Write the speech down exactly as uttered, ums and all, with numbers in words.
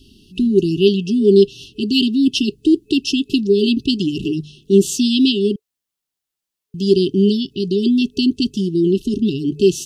culture, religioni e dare voce a tutto ciò che vuole impedirlo, insieme a dire no ad ogni tentativo uniformante